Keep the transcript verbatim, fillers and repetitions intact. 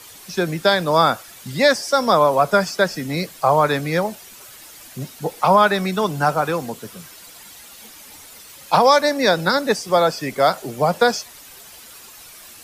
私は見たいのは、イエス様は私たちに憐れみを、憐れみの流れを持ってくる。憐れみはなんで素晴らしいか、私